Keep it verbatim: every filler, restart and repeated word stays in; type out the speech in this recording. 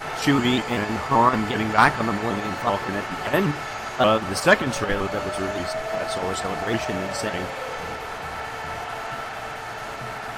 Chewie and Han getting back on the Millennium Falcon at the end of the second trailer that was released at Solar Celebration and saying,